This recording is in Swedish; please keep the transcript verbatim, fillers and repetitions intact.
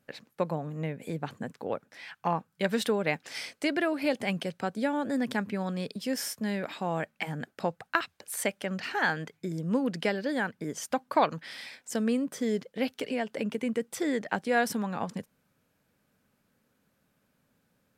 på gång nu i Vattnet går. Ja, jag förstår det. Det beror helt enkelt på att jag, Nina Campioni, just nu har en pop-up second hand i Modgallerian i Stockholm. Så min tid räcker helt enkelt inte tid att göra så många avsnitt